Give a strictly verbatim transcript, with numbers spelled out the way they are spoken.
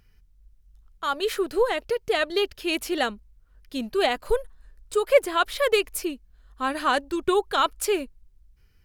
আমি শুধু একটা ট্যাবলেট খেয়েছিলাম, কিন্তু এখন চোখে ঝাপসা দেখছি আর হাত দুটোও কাঁপছে।